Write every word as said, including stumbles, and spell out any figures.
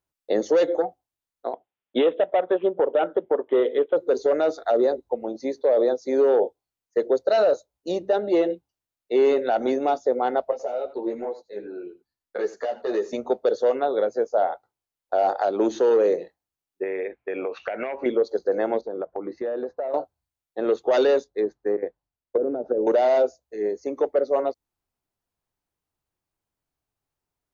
en sueco, ¿no? Y esta parte es importante porque estas personas habían, como insisto, habían sido secuestradas. Y también en la misma semana pasada tuvimos el rescate de cinco personas gracias a, a, al uso de, de, de los canófilos que tenemos en la Policía del Estado, en los cuales este, fueron aseguradas eh, cinco personas